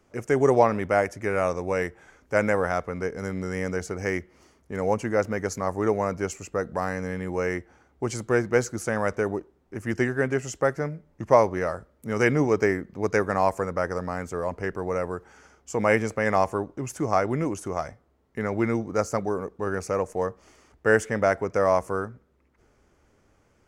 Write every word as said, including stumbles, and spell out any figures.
If they would have wanted me back to get it out of the way, that never happened. And then in the end, they said, hey, you know, why don't you guys make us an offer? We don't want to disrespect Brian in any way, which is basically saying right there, if you think you're going to disrespect him, you probably are. You know, they knew what they what they were going to offer in the back of their minds or on paper or whatever. So my agents made an offer. It was too high. We knew it was too high. You know, we knew that's not what we're, we're going to settle for. Bears came back with their offer.